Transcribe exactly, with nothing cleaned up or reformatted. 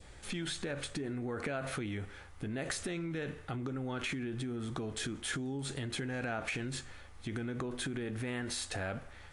few steps didn't work out for you, the next thing that I'm going to want you to do is go to Tools, Internet Options. You're going to go to the Advanced tab.